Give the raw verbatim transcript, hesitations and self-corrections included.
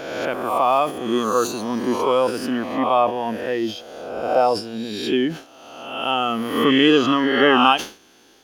Chapter five will be verses one through twelve. It's in your Pew Bible on page one thousand two. Um, for me, there's no greater night